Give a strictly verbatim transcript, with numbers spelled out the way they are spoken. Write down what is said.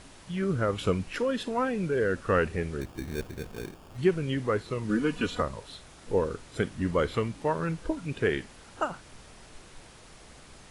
"You have some choice wine there," cried Henry, "given you by some religious house, or sent you by some foreign potentate. Ha!"